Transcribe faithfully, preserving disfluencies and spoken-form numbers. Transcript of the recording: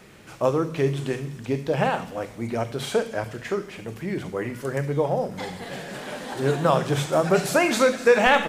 Other kids didn't get to have. Like we got to sit after church in the pews waiting for him to go home. And, you know, no, just, uh, but things that, that happen.